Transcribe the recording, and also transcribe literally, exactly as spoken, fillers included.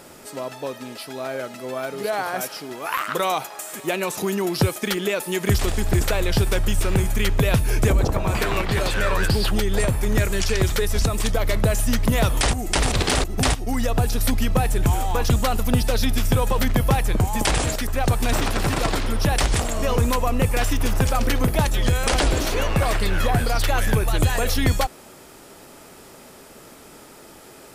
Свободный человек, говорю, yes. что хочу. Бро, я нес хуйню уже в три лет. Не ври, что ты фристайлишь, это писанный триплет. Девочка модель, ноги размером с кухни лет. Ты нервничаешь, бесишь сам себя, когда сик нет. У, я больших сук ебатель, больших блантов уничтожитель, сироповыпиватель. Десятки тряпок носитель, себя выключатель. Белый, но во мне краситель, цветам привыкатель. Я им рассказыватель, большие баб...